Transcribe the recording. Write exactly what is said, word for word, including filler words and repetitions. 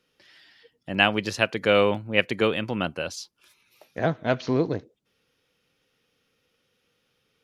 And now we just have to go, we have to go implement this. Yeah, absolutely.